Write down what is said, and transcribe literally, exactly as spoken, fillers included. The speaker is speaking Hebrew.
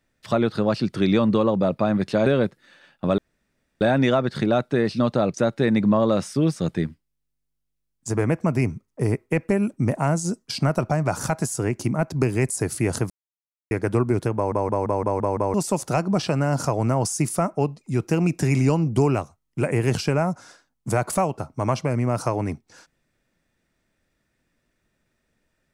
הפכה להיות חברה של טריליון דולר ב-אלפיים תשע עשרה, אבל היה נראה בתחילת שנות האלפיים, קצת נגמר לעשו סרטים. זה באמת מדהים. אפל מאז שנת אלפיים ואחת עשרה, כמעט ברצף, היא החברה הגדול ביותר בעולם. מייקרוסופט רק בשנה האחרונה הוסיפה עוד יותר מטריליון דולר לערך שלה, ועקפה אותה, ממש בימים האחרונים.